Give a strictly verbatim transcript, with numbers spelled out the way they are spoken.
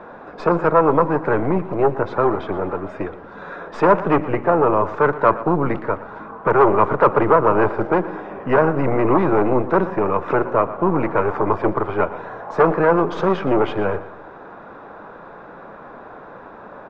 Se han cerrado más de tres mil quinientas aulas en Andalucía. Se ha triplicado la oferta pública, perdón, la oferta privada de F P y ha disminuido en un tercio la oferta pública de formación profesional. Se han creado seis universidades.